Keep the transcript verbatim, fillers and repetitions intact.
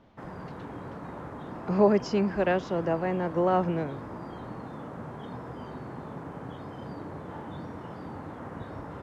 Очень хорошо, давай на главную.